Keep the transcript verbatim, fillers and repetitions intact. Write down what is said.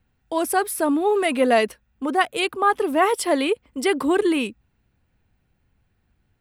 ओ सभ समूहमे गेलथि मुदा एकमात्र वैह छलीह जे घुरलीह।